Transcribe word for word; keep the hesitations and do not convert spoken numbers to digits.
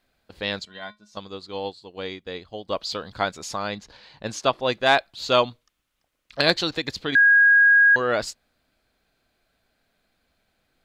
the fans react to some of those goals, the way they hold up certain kinds of signs and stuff like that. So I actually think it's pretty. We're uh,